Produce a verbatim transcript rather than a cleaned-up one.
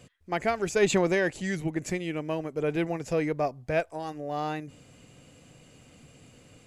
My conversation with Eric Hughes will continue in a moment, but I did want to tell you about Bet Online.